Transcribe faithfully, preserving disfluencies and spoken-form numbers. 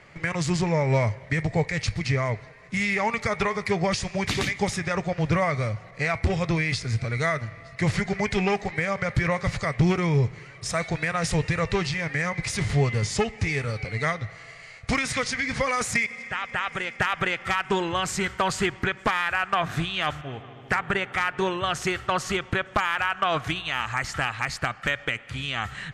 menos uso loló, bebo qualquer tipo de álcool. E a única droga que eu gosto muito, que eu nem considero como droga, é a porra do êxtase, tá ligado? Que eu fico muito louco mesmo, minha piroca fica dura, eu saio comendo as solteiras todinha mesmo, que se foda, solteira, tá ligado? Por isso que eu tive que falar assim. Tá, tá, bre, tá brecado o lance, então se prepara novinha, amor. Tá brecado o lance, então se prepara novinha. Arrasta, arrasta pepequinha.